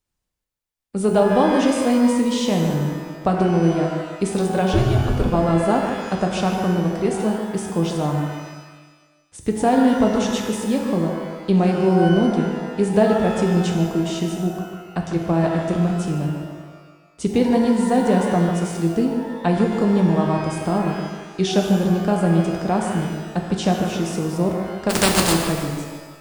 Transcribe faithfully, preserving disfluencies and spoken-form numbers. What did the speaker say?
Задолбал уже своими совещаниями, подумала я и с раздражением оторвала зад от обшарпанного кресла из кожзама. Специальная подушечка съехала, и мои голые ноги издали противный чмокающий звук, отлипая от дерматина. Теперь на них сзади останутся следы, а юбка мне маловато стала, и шеф наверняка заметит красный, отпечатавшийся узор, когда буду уходить.